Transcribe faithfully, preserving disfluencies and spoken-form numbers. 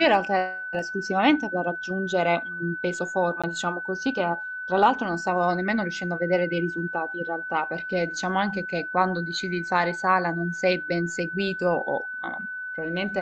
in realtà era esclusivamente per raggiungere un peso forma, diciamo così, che tra l'altro non stavo nemmeno riuscendo a vedere dei risultati in realtà, perché diciamo anche che quando decidi di fare sala non sei ben seguito o ah, probabilmente